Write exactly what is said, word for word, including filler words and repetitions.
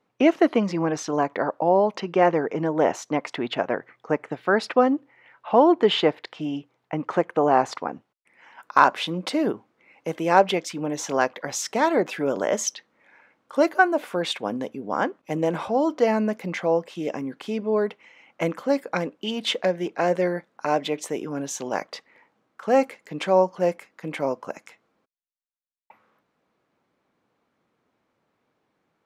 If the things you want to select are all together in a list next to each other, click the first one, hold the Shift key, and click the last one. Option two. If the objects you want to select are scattered through a list, click on the first one that you want, and then hold down the Control key on your keyboard and click on each of the other objects that you want to select. Click, Control, click, Control, click.